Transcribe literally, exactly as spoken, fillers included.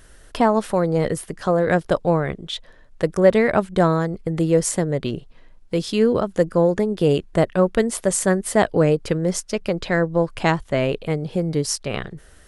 California is the color of the orange, the glitter of dawn in the Yosemite, the hue of the Golden Gate that opens the Sunset Way to mystic and terrible Cathay in Hindustan.